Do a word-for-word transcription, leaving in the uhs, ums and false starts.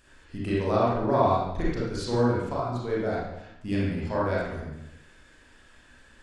He gave a loud hurrah, picked up the sword, and fought his way back, the enemy hard after him.